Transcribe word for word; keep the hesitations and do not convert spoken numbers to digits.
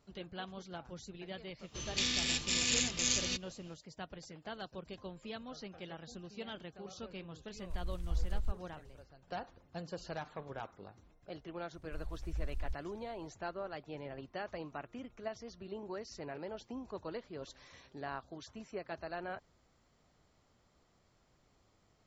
Contemplamos la posibilidad de ejecutar esta resolución en los términos en los que está presentada, porque confiamos en que la resolución al recurso que hemos presentado nos será favorable. Ens serà favorable. El Tribunal Superior de Justicia de Cataluña ha instado a la Generalitat a impartir clases bilingües en al menos cinco colegios. La justicia catalana